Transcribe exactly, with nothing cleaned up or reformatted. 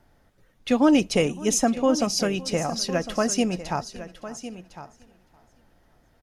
Durant l'été, il s'impose en solitaire sur la troisième étape.